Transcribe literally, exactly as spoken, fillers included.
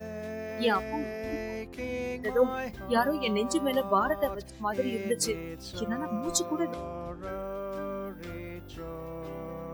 என் அப்பா யாரோ என் நெஞ்சு மேல பாரத வச்ச மாதிரி இருந்துச்சு. என்னால மூச்சு கூட